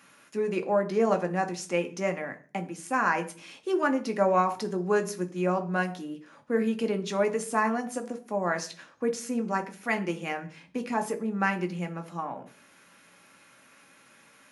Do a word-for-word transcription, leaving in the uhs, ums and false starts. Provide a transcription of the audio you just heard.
through the ordeal of another state dinner, and besides, he wanted to go off to the woods with the old monkey, where he could enjoy the silence of the forest, which seemed like a friend to him because it reminded him of home.